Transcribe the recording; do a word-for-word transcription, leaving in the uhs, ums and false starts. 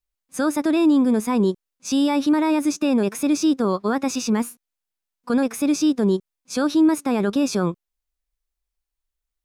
操作トレーニングの際に シーアイ ヒマラヤズ指定の Excel シートをお渡しします。この Excel シートに商品マスターやロケーション、